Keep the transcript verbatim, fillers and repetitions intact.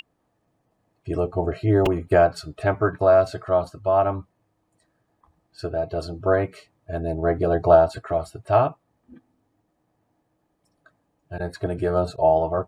If you look over here, we've got some tempered glass across the bottom, so that doesn't break, and then regular glass across the top. And it's going to give us all of our